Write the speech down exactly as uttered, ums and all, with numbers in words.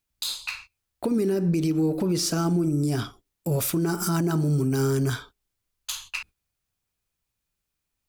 kkumi na bbiri bw'okubisaamu nnya ofuna ana mu munaana.